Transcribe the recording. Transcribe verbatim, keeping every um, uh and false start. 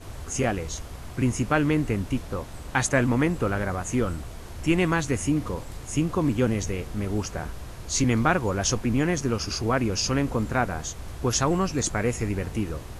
sociales, principalmente en TikTok. Hasta el momento la grabación tiene más de cinco millones de me gusta. Sin embargo, las opiniones de los usuarios son encontradas, pues a unos les parece divertido,